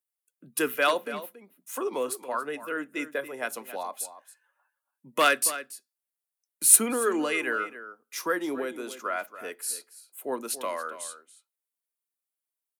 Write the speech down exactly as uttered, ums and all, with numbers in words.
developing, developing for the most for part. I mean, part they definitely had some flops, flops. But, but sooner, sooner or later, later trading away those draft, draft picks, picks for the for Stars, the Stars